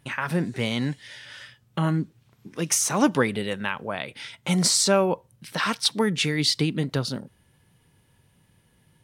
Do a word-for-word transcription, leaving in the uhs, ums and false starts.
haven't been um, like celebrated in that way. And so that's where Jerry's statement doesn't